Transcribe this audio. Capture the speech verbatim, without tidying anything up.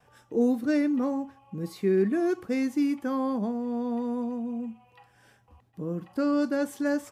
Oh vraiment, Monsieur le Président, por todas las